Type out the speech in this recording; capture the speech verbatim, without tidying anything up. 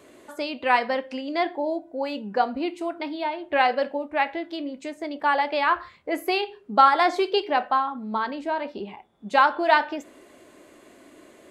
से driver cleaner को कोई गंभीर चोट नहीं आई। ड्राइवर को ट्रैक्टर के नीचे से निकाला गया। इससे बालाजी की कृपा मानी जा रही है। जाकुरा के